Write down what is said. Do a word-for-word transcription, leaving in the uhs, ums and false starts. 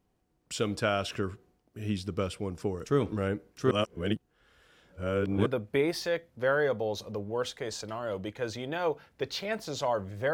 some tasks are, he's the best one for it. True. Right? True. Uh, With the basic variables of the worst case scenario, because you know the chances are very